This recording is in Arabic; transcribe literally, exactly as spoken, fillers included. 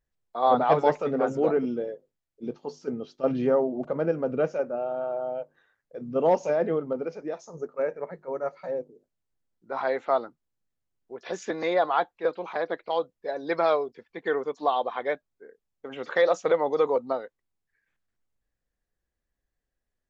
اه انا بحب عاوزك اصلا تجهز الامور بقى. اللي, اللي تخص النوستالجيا، وكمان المدرسه ده، الدراسه يعني، والمدرسه دي احسن ذكريات الواحد كونها في حياته. ده حقيقي فعلا. وتحس ان هي معاك كده طول حياتك، تقعد تقلبها وتفتكر وتطلع بحاجات انت مش متخيل اصلا هي موجوده جوه دماغك.